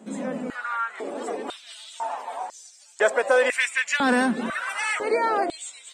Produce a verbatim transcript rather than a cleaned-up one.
Vi aspettate di festeggiare?